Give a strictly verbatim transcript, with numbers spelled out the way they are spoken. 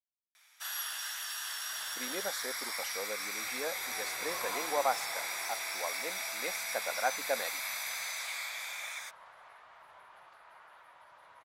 Primer va ser professor de biologia i després de llengua basca, actualment n'és catedràtic emèrit.